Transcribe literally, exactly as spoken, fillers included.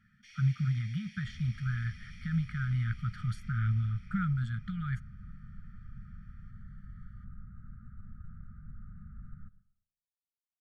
amikor ugye gépesítve, kemikáliákat használva, különböző talaj